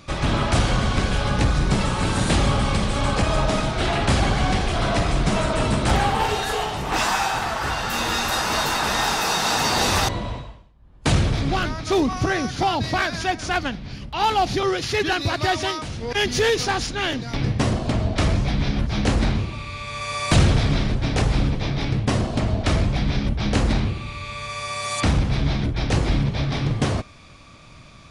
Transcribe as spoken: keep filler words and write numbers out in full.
Two, three, four, five, six, seven. All of you receive the impartation in Jesus' name.